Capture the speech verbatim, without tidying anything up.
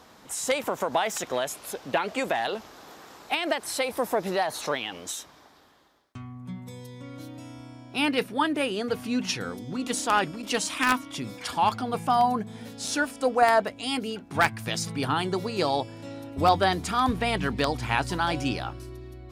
It's safer for bicyclists, dankjewel wel, and that's safer for pedestrians. And if one day in the future we decide we just have to talk on the phone, surf the web, and eat breakfast behind the wheel, well then Tom Vanderbilt has an idea.